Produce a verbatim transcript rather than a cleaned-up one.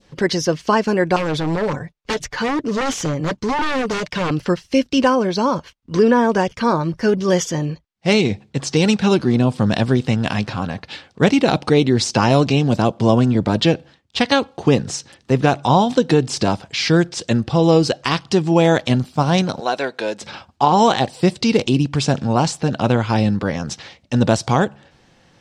Purchase of five hundred dollars or more. That's code LISTEN at Blue Nile dot com for fifty dollars off. Blue Nile dot com, code LISTEN. Hey, it's Danny Pellegrino from Everything Iconic. Ready to upgrade your style game without blowing your budget? Check out Quince. They've got all the good stuff, shirts and polos, activewear, and fine leather goods, all at fifty to eighty percent less than other high-end brands. And the best part?